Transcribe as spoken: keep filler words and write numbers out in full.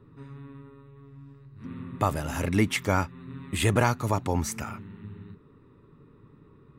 Pavel Hrdlička, Žebrákova pomsta.